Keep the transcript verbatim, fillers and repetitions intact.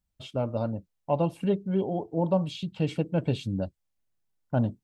başlarda hani adam sürekli bir o, oradan bir şey keşfetme peşinde. Hani